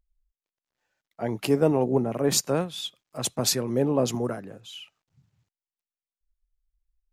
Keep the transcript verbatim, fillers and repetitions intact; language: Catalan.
En queden algunes restes, especialment les muralles.